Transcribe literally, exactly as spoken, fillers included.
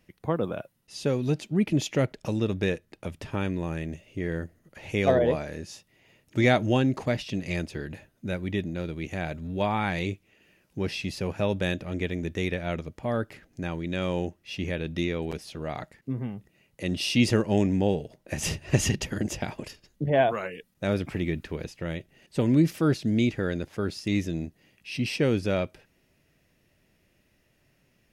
part of that. So let's reconstruct a little bit of timeline here, hail-wise. We got one question answered that we didn't know that we had. Why was she so hell-bent on getting the data out of the park? Now we know she had a deal with Serac. Mm-hmm. And she's her own mole, as, as it turns out. Yeah. Right. That was a pretty good twist, right? So when we first meet her in the first season, she shows up